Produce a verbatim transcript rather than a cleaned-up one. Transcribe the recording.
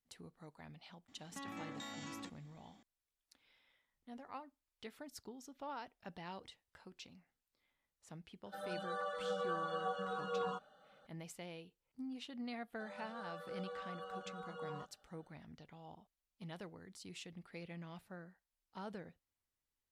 to a program and help justify the fees to enroll. Now, there are different schools of thought about coaching. Some people favor pure coaching, and they say you should never have any kind of coaching program that's programmed at all. In other words, you shouldn't create an offer other.